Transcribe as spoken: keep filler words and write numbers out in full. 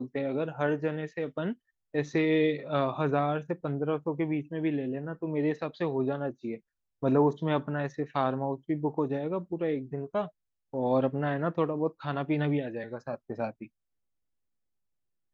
होते हैं। अगर हर जने से अपन ऐसे अ, हजार से पंद्रह सौ के बीच में भी ले लेना तो मेरे हिसाब से हो जाना चाहिए। मतलब उसमें अपना ऐसे फार्म हाउस भी बुक हो जाएगा पूरा एक दिन का, और अपना है ना थोड़ा बहुत खाना पीना भी आ जाएगा साथ के साथ ही।